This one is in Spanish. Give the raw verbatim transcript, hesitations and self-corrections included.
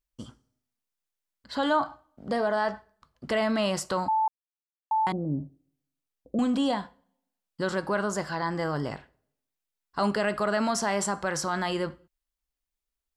Sí. Solo, de verdad, créeme esto. Un día, los recuerdos dejarán de doler. Aunque recordemos a esa persona y de